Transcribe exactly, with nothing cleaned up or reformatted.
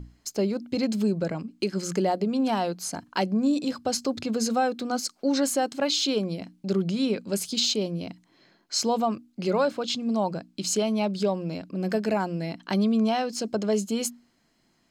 встают перед выбором, их взгляды меняются. Одни их поступки вызывают у нас ужас и отвращение, другие — восхищение. Словом, героев очень много, и все они объемные, многогранные. Они меняются под воздействием